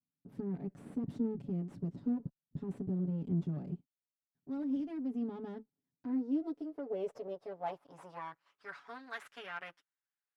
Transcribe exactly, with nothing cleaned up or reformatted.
for exceptional kids with hope, possibility, and joy. Well, hey there, busy mama. Are you looking for ways to make your life easier, your home less chaotic,